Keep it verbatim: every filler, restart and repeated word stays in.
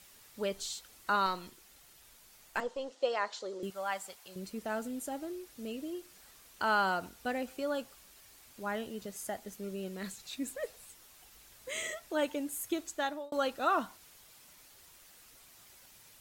which um, I think they actually legalized it in two thousand seven, maybe. Um, but I feel like, why don't you just set this movie in Massachusetts? Like, and skipped that whole, like, oh.